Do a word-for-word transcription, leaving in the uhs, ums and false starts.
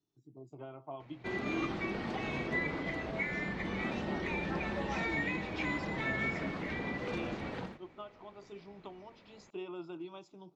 Se a galera falar o Big no final de contas, você junta um monte de estrelas ali, mas que não